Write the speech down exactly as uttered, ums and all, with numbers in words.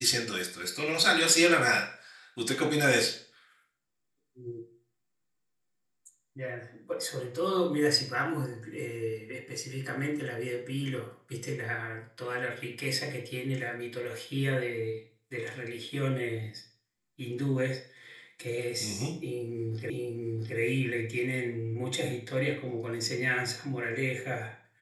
diciendo esto. Esto no salió así de la nada. ¿Usted qué opina de eso? Ya, sobre todo, mira, si vamos eh, específicamente a la vida de Pilo, viste la, toda la riqueza que tiene la mitología de, de las religiones hindúes, que es Ujú. in- increíble, y tienen muchas historias como con enseñanzas, moralejas,